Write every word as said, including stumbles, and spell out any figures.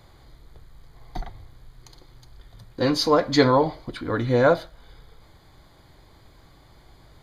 Then select General, which we already have.